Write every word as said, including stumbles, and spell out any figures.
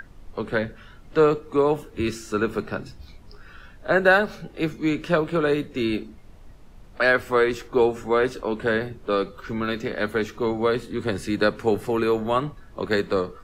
Okay, the growth is significant. And then if we calculate the average growth rate, okay, the cumulative average growth rate, you can see that portfolio one, okay, the